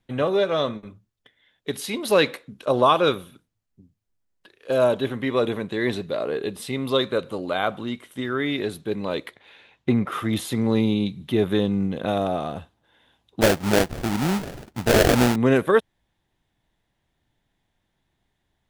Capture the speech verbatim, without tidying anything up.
I know that um it seems like a lot of uh different people have different theories about it. It seems like that the lab leak theory has been like increasingly given uh like more credence. But I mean when it first